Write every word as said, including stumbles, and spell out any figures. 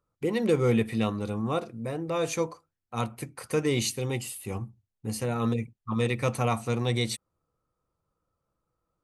Benim de böyle planlarım var. Ben daha çok artık kıta değiştirmek istiyorum. Mesela Amerika, Amerika taraflarına geç.